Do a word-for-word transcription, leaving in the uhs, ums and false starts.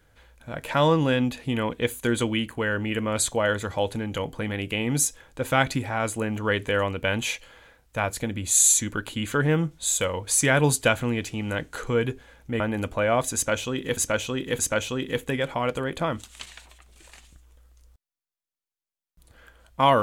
Uh, Callan Lind, you know, if there's a week where Miedema, Squires, or Haltonen don't play many games, the fact he has Lind right there on the bench, that's going to be super key for him. So Seattle's definitely a team that could make run in the playoffs, especially if, especially if, especially if they get hot at the right time. All right.